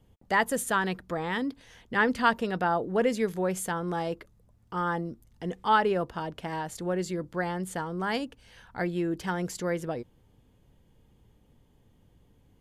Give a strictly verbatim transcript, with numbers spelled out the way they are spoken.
That's a sonic brand. Now I'm talking about, what does your voice sound like on an audio podcast? What does your brand sound like? Are you telling stories about your